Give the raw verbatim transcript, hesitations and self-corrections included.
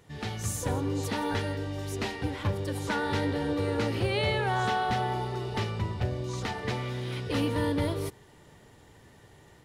Sometimes you have to find a new hero, even if